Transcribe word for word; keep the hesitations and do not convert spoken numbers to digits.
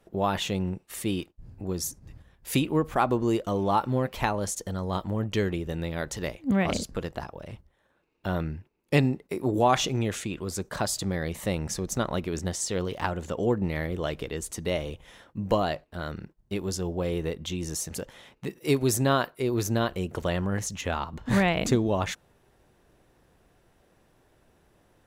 washing feet was feet were probably a lot more calloused and a lot more dirty than they are today. Right. I'll just put it that way. Um, and washing your feet was a customary thing, so it's not like it was necessarily out of the ordinary like it is today, but um, it was a way that Jesus himself. It was not. It was not a glamorous job, right, to wash.